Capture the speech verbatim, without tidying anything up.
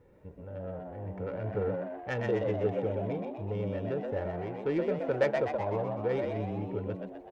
uh, enter, enter, and it is just showing me name and the salary. So you can select the column very easily to understand.